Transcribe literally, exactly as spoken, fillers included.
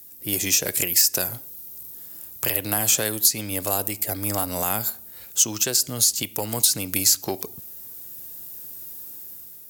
Ježiša Krista. Prednášajúcim je vládyka Milan Lach, v súčasnosti pomocný biskup